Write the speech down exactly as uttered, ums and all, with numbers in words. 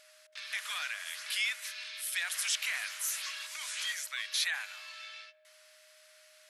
Agora, Kid versus Kat no Disney Channel.